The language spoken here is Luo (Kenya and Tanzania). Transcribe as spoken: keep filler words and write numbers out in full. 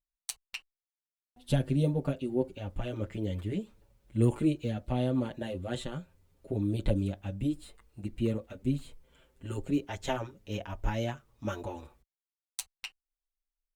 Chak riembo ka iwuok e apaya ma Kinyanjui, lokri e apaya ma Naivasha kuom mita mia abich gi piero abich, lokri acham e apaya ma Ngong'.